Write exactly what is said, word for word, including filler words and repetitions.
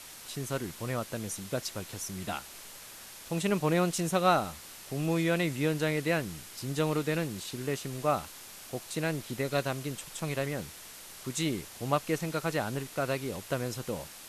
친서를 보내왔다면서 이같이 밝혔습니다. 통신은 보내온 친서가 국무위원회 위원장에 대한 진정으로 되는 신뢰심과 곡진한 기대가 담긴 초청이라면 굳이 고맙게 생각하지 않을 까닭이 없다면서도